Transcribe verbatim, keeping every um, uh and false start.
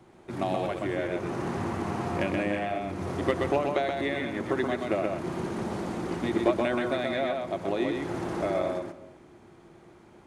know what you added. And then you put the plug back in and you're pretty much done. Need to button everything up, I believe. Uh,